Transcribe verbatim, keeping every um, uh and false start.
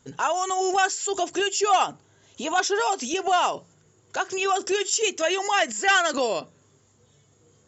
А он у вас, сука, включен! Я ваш рот ебал! Как мне его отключить, твою мать, за ногу?